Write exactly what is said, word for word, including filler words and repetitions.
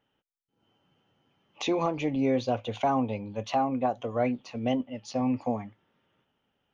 Two hundred years after founding, the town got the right to mint its own coin.